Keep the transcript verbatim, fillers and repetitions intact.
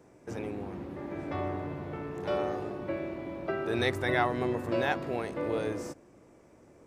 anymore. Uh, the next thing I remember from that point was